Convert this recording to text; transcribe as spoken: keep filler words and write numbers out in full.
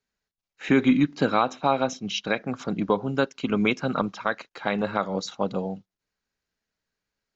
Für geübte Radfahrer sind Strecken von über hundert Kilometern am Tag keine Herausforderung.